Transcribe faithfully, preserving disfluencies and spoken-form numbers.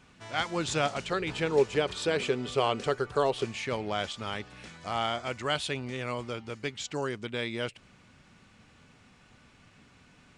That was uh, Attorney General Jeff Sessions on Tucker Carlson's show last night, uh, addressing, you know, the, the big story of the day yesterday.